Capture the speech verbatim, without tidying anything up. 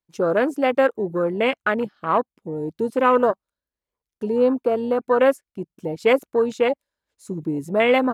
Insurance letter उगडलें आनी हांव पळयतच रावलों. क्लेम केल्ले परस कितलेशेच पयशे सुबेज मेळ्ळे म्हाका.